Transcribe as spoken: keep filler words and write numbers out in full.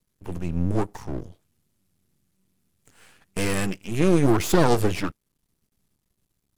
people to be more cruel. And you yourself, as you're